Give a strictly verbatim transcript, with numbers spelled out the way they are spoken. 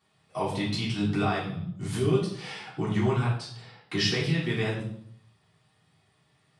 auf den Titel bleiben wird. Union hat geschwächelt. Wir werden